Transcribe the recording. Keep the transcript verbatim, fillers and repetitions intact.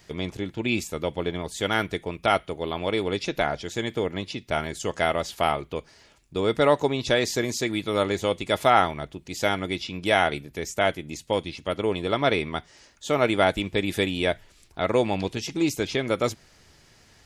Mentre il turista, dopo l'emozionante contatto con l'amorevole cetaceo, se ne torna in città nel suo caro asfalto, dove però comincia a essere inseguito dall'esotica fauna. Tutti sanno che i cinghiali, detestati e dispotici padroni della Maremma, sono arrivati in periferia. A Roma un motociclista ci è andato a